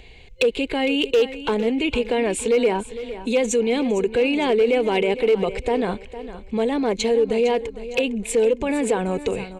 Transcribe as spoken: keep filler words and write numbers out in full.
एकेकाळी एक आनंदी ठिकाण असलेल्या या जुन्या मोडकळीला आलेल्या वाड्याकडे बघताना मला माझ्या हृदयात एक जडपणा जाणवतोय.